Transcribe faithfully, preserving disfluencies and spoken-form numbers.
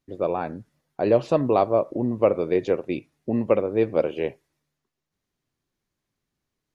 Des de l'any, allò semblava un verdader jardí, un verdader verger.